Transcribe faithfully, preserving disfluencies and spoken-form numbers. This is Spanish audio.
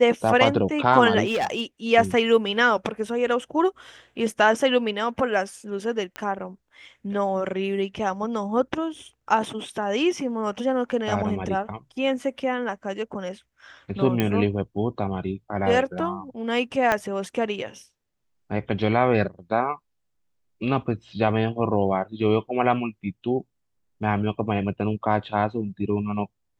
de frente y cuatro K, con la y, marica. y, y hasta Sí. iluminado, porque eso ahí era oscuro y estaba hasta iluminado por las luces del carro. No, horrible. Y quedamos nosotros asustadísimos. Nosotros ya no Claro, queríamos entrar. marica. ¿Quién se queda en la calle con eso? Eso es mío, el Nosotros, hijo de puta, marica, la ¿cierto? verdad. Una ahí que hace, ¿vos qué harías? Marica, yo la verdad, no, pues ya me dejo robar. Si yo veo como la multitud, me da miedo que me metan un cachazo, un tiro, uno no.